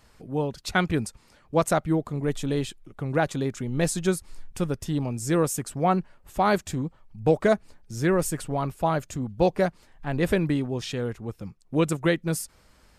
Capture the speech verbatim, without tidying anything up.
world champions. WhatsApp your congratulation, congratulatory messages to the team on zero six one five two Boka, zero six one five two Boka, and F N B will share it with them. Words of greatness